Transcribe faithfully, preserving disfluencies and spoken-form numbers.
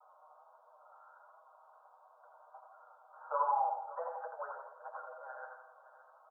So basically,